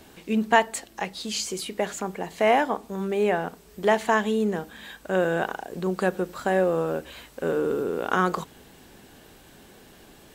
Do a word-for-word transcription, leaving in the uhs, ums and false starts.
Une pâte à quiche, c'est super simple à faire. On met euh, de la farine, euh, donc à peu près euh, euh, un grand